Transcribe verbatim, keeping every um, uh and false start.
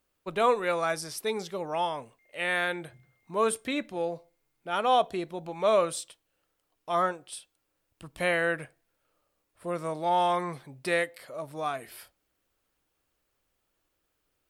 What people don't realize is things go wrong. And most people, not all people, but most, aren't prepared for the long dick of life.